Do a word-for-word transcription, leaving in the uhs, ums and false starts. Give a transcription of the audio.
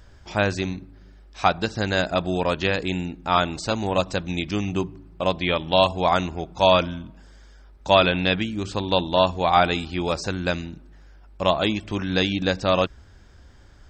حازم حدثنا أبو رجاء عن سمرة بن جندب رضي الله عنه قال قال النبي صلى الله عليه وسلم: رأيت الليلة رجل